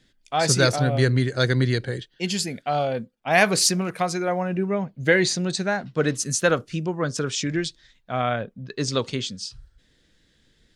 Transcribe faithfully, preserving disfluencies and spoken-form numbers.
I so see, that's going to uh, be a media, like a media page. Interesting. Uh, I have a similar concept that I want to do, bro. Very similar to that, but it's instead of people, bro, instead of shooters, uh, is locations.